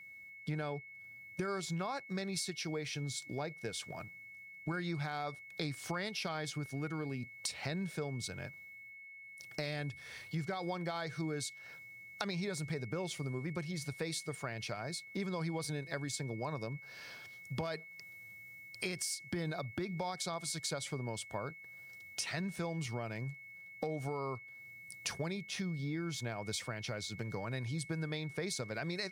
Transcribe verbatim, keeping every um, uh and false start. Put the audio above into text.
You know, there's not many situations like this one where you have a franchise with literally ten films in it, and you've got one guy who is, I mean, he doesn't pay the bills for the movie, but he's the face of the franchise, even though he wasn't in every single one of them. But it's been a big box office success for the most part. ten films running over twenty-two years now, this franchise has been going, and he's been the main face of it. I mean,